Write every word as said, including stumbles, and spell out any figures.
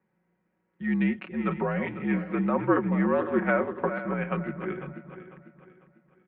Unique in the brain is the number of neurons we have, approximately one hundred billion.